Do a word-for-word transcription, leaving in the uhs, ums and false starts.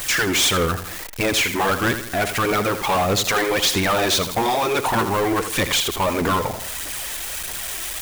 "True, sir," answered Margaret, after another pause, during which the eyes of all in the courtroom were fixed upon the girl.